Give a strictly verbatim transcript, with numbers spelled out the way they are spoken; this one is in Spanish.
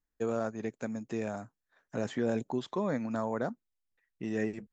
lleva directamente a, a la ciudad del Cusco en una hora y de ahí